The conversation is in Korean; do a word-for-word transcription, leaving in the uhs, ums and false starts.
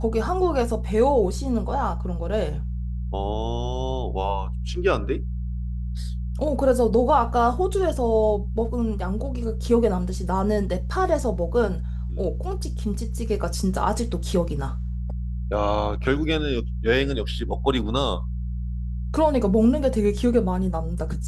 거기 한국에서 배워 오시는 거야, 그런 거를. 어, 와, 신기한데? 어, 그래서 너가 아까 호주에서 먹은 양고기가 기억에 남듯이 나는 네팔에서 먹은 음. 어, 꽁치 김치찌개가 진짜 아직도 기억이 나. 야, 결국에는 여- 여행은 역시 먹거리구나. 그러니까 먹는 게 되게 기억에 많이 남는다, 그치?